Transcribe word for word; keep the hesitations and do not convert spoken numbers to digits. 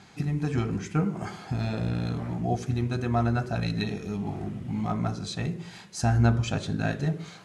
Filmdə görmüşdüm. O filmdə deməli nətər idi, şey, səhnə bu şəkildə idi.